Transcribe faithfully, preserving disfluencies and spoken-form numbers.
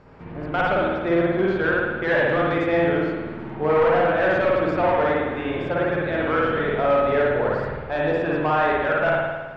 As a matter of David Kuster here at Joint Base Andrews, where we're having an air show to celebrate the seventy-fifth anniversary of the Air Force. And this is my aircraft